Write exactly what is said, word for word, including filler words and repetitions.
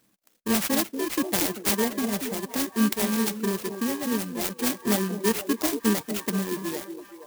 La seva principal àrea de recerca inclouen la filosofia del llenguatge, la lingüística i la epistemologia.